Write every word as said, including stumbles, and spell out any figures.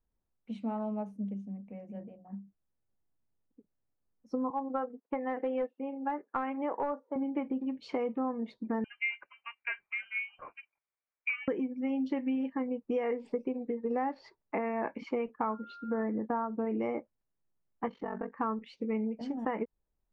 Pişman olmazsın kesinlikle izlediğine. O zaman onu da bir kenara yazayım ben. Aynı o senin dediğin gibi şeyde olmuştu ben. İzleyince bir hani diğer izlediğim diziler e, şey kalmıştı böyle daha böyle aşağıda kalmıştı benim için. Evet. Sen